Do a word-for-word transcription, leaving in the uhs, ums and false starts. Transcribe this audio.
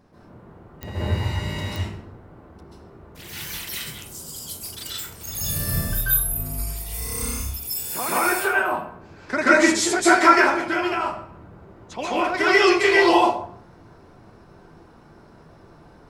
잘했어요! 그렇게 침착하게 하면 됩니다! 정확하게 움직이고!